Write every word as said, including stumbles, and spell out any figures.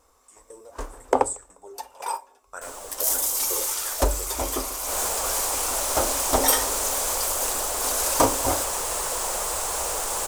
tiende a una configuración voluntad para no